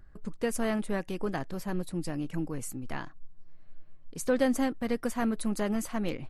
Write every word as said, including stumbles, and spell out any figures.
북대서양조약기구 나토 사무총장이 경고했습니다. 스톨텐베르크 사무총장은 삼 일